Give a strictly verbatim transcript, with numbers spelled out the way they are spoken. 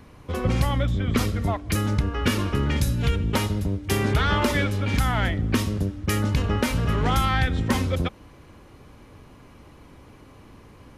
The promises of democracy. Now is the time to rise from the